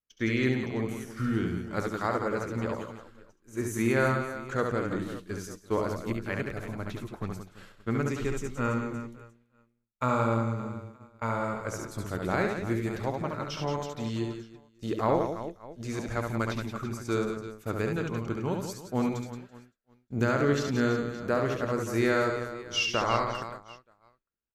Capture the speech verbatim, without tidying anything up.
stehen und fühlen. Also gerade weil das irgendwie auch sehr körperlich ist, so also eben eine performative Kunst. Wenn man sich jetzt ähm, äh, äh, also zum Vergleich Vivian Tauchmann anschaut, die, die auch diese performativen Künste verwendet und benutzt und dadurch, eine, dadurch aber sehr stark